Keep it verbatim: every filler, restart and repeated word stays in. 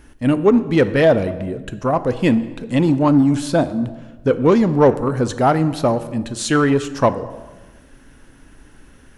And it wouldn't be a bad idea to drop a hint to anyone you send that William Roper has got himself into serious trouble.